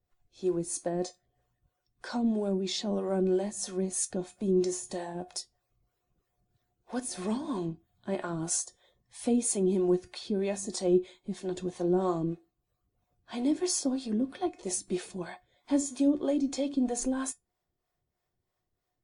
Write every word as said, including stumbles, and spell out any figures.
he whispered. "Come where we shall run less risk of being disturbed." "What's wrong?" I asked, facing him with curiosity, if not with alarm. "I never saw you look like this before. Has the old lady taken this last